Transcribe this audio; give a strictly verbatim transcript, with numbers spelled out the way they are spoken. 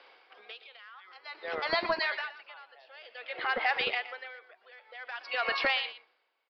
make it out, and then and then when they're about to get on the train, they're getting hot heavy, and when they were they're about to get on the train.